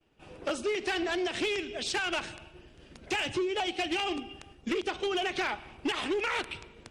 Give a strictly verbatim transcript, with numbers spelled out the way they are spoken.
أصديت النخيل الشامخ تأتي إليك اليوم لتقول لك نحن معك